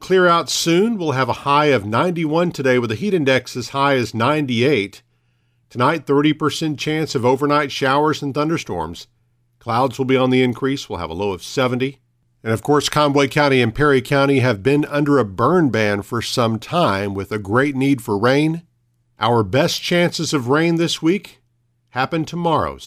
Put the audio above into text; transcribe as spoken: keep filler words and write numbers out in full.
Clear out soon. We'll have a high of ninety-one today with a heat index as high as ninety-eight. Tonight, thirty percent chance of overnight showers and thunderstorms. Clouds will be on the increase. We'll have a low of seventy. And of course, Conway County and Perry County have been under a burn ban for some time with a great need for rain. Our best chances of rain this week happen tomorrow.